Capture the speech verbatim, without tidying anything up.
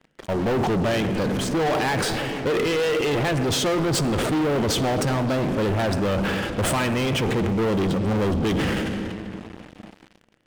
a local bank that still acts, it, it, it has the service and the feel of a small town bank, but it has the, the financial capabilities of one of those big